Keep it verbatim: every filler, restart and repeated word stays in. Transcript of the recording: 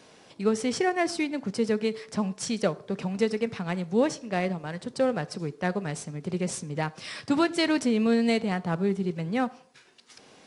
이것을 실현할 수 있는 구체적인 정치적 또 경제적인 방안이 무엇인가에 더 많은 초점을 맞추고 있다고 말씀을 드리겠습니다. 두 번째로 질문에 대한 답을 드리면요.